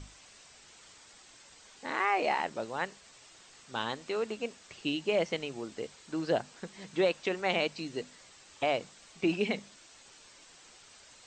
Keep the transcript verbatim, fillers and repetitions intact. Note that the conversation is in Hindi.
हाँ यार भगवान मानते हो, लेकिन ठीक है ऐसे नहीं बोलते। दूसरा जो एक्चुअल में है चीज है, ठीक है